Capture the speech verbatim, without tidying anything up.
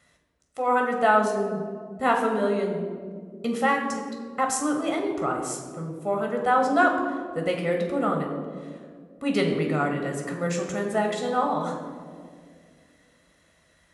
four hundred thousand, half a million. In fact, absolutely any price, from four hundred thousand up, that they cared to put on it. We didn't regard it as a commercial transaction at all.